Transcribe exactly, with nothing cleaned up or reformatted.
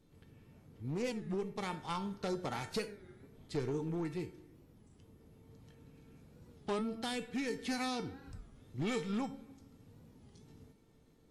miền buôn pram ong tới bà chết chỉ rương mùi gì bần tay phía trơn lượt lúc